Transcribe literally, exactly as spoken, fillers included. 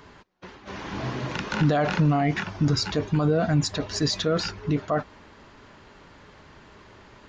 That night, the stepmother and stepsisters depart.